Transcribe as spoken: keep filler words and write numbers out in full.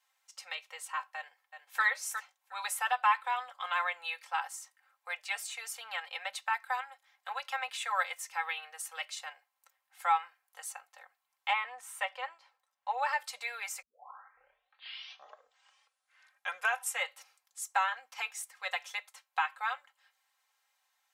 to make this happen. First, we will set a background on our new class. We're just choosing an image background, and we can make sure it's covering the selection from the center. And second, all we have to do is... And that's it. Span text with a clipped background.